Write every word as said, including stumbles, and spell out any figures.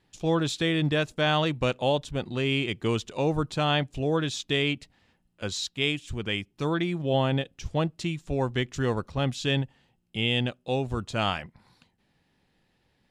Florida State in Death Valley, but ultimately it goes to overtime. Florida State escapes with a thirty-one twenty-four victory over Clemson in overtime.